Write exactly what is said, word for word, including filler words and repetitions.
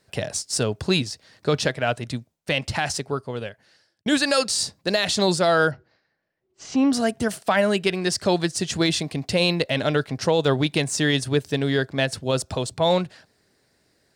podcast. So please go check it out. They do fantastic work over there. News and notes. The Nationals are, seems like they're finally getting this COVID situation contained and under control. Their weekend series with the New York Mets was postponed.